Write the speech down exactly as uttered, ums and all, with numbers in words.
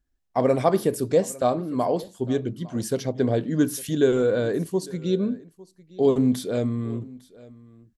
Aber dann habe ich jetzt so gestern mal ausprobiert mit Deep Research, habe dem halt übelst viele äh, Infos gegeben und ähm,